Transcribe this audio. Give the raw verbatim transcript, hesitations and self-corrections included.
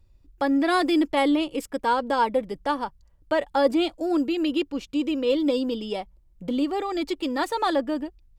पंदरां दिन पैह्लें इस कताब दा आर्डर दित्ता हा पर अजें हून बी मिगी पुश्टी दी मेल नेईं मिली ऐ। डलीवर होने च किन्ना समां लग्गग?